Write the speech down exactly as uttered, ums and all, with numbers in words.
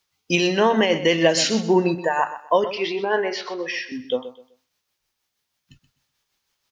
Il nome della subunità oggi rimane sconosciuto.